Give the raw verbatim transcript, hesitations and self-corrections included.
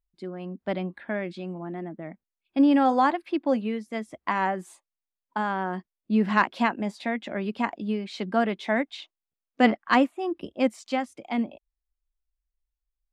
doing, but encouraging one another. And, you know, a lot of people use this as uh, you ha- can't miss church, or you can't, you should go to church. But I think it's just an